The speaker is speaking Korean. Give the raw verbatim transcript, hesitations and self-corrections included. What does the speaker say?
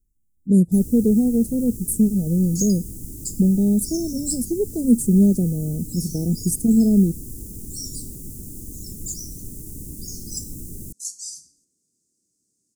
네. 발표도 하고 서로 고충을 나누는데 뭔가 사람이 항상 소속감이 중요하잖아요. 그래서 나랑 비슷한 사람이